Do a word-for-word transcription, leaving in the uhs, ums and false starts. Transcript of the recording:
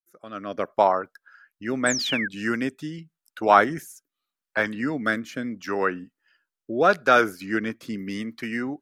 on another part. You mentioned unity twice, and you mentioned joy. What does unity mean to you,